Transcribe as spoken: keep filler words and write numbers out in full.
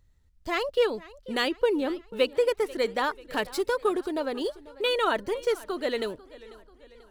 Thank you. నైపుణ్యం, వ్యక్తిగత శ్రద్ధ, ఖర్చుతో కూడుకున్నవని నేను అర్థం చేసుకోగలను.